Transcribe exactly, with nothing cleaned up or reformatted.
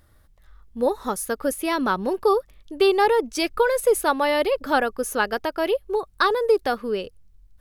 ମୋ ହସଖୁସିଆ ମାମୁଁଙ୍କୁ ଦିନର ଯେକୌଣସି ସମୟରେ ଘରକୁ ସ୍ୱାଗତ କରି ମୁଁ ଆନନ୍ଦିତ ହୁଏ।